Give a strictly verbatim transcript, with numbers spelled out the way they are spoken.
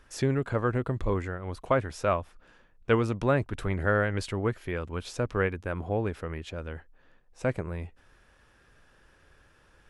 soon recovered her composure and was quite herself. There was a blank between her and Mister Wickfield which separated them wholly from each other. Secondly,